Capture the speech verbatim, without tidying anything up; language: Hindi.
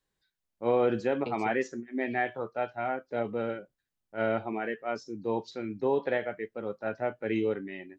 और जब हमारे एग्जैक्ट। समय में नेट होता था तब अ, हमारे पास दो ऑप्शन, दो तरह का पेपर होता था, प्री और मेन।